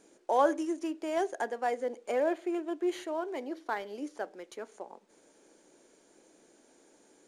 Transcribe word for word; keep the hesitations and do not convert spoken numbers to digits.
all these details, otherwise an error field will be shown when you finally submit your form.